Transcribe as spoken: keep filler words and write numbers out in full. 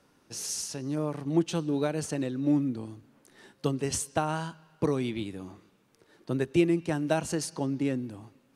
Señor, muchos lugares en el mundo donde está prohibido, donde tienen que andarse escondiendo,